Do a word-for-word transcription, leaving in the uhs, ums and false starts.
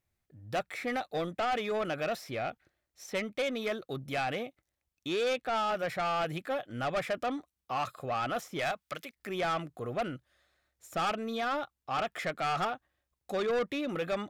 दक्षिण-ओण्टारियो-नगरस्य सेण्टेनियल् उद्याने एकादशाधिकनवशतं आह्वानस्य प्रतिक्रियां कुर्वन् सार्निया आरक्षकाः कोयोटीमृगम्